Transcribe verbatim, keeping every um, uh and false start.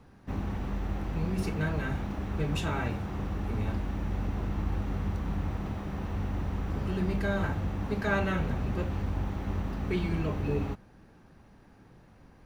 มึงมีสิทธิ์นั่งนะเป็นผู้ชายอย่างเงี้ยผมก็เลยไม่กล้าไม่กล้านั่งอ่ะผมก็ไปยืนหลบมุม